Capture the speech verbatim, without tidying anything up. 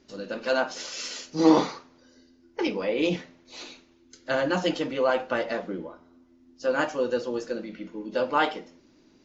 So that I'm kind of... Anyway, uh, nothing can be liked by everyone. So naturally there's always going to be people who don't like it.